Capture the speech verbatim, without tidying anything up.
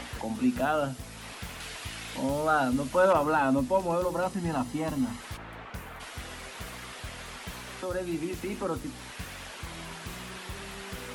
complicada. Hola, no puedo hablar, no puedo mover los brazos ni las piernas. Sobreviví, sí, pero si